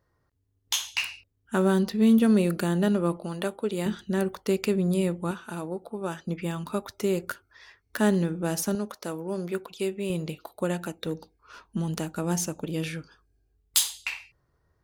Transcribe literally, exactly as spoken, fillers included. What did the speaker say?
Abantu baingi omu Uganda nibakunda kurya nari kuteeka ebinyeebwa ahabw'okuba nibyanguha kuteeka kandi nibibaasa n'okutaburwa omu by'okurya ebindi kukora akatogo omuntu akabaasa kurya juba.